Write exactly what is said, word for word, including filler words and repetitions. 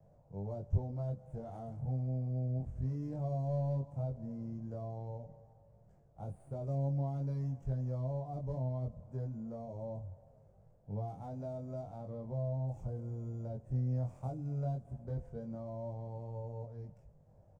وتمتعه فيها قليلا. السلام عليك يا أبا عبد الله وعلى الأرواح التي حلت بفنائك